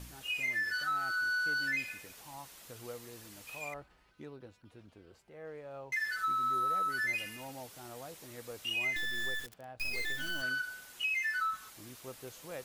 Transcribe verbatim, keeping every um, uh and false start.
not killing your back, your kidneys. You can talk to whoever it is in the car. You can listen to the stereo. You can do whatever. You can have a normal kind of life in here, but if you want it to be wicked fast and wicked healing, when you flip this switch,